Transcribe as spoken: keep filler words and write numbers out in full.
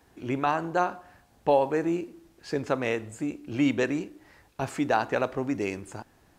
li manda poveri, senza mezzi, liberi, affidati alla provvidenza.